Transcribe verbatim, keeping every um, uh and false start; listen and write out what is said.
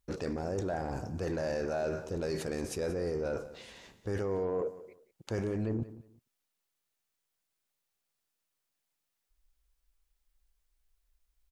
el tema de la, de la edad, de la diferencia de edad, pero, pero en el